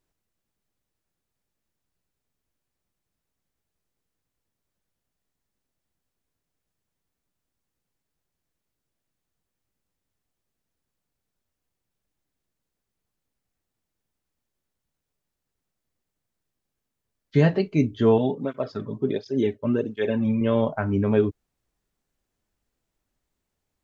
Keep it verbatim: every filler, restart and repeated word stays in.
Fíjate que yo me pasó algo curioso y es cuando yo era niño, a mí no me